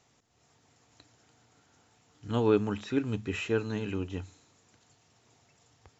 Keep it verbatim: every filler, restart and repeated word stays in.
новые мультфильмы пещерные люди